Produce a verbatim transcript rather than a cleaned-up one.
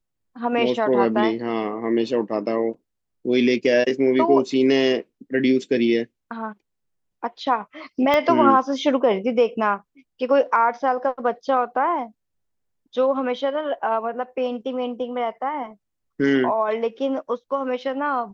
Most हमेशा उठाता probably, है। हाँ, हमेशा उठाता है वो। वही लेके आया इस मूवी को, तो उसी ने प्रोड्यूस करी है। हाँ, अच्छा, मैंने तो हम्म। वहां से शुरू करी थी देखना कि कोई आठ साल का बच्चा होता है जो हमेशा ना अ, मतलब पेंटिंग वेंटिंग में रहता है। हम्म। और लेकिन उसको हमेशा ना